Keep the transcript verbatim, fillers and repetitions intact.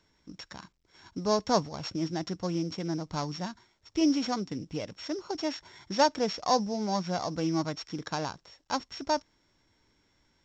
Czka. Bo to właśnie znaczy pojęcie menopauza w pięćdziesiątym pierwszym, chociaż zakres obu może obejmować kilka lat, a w przypadku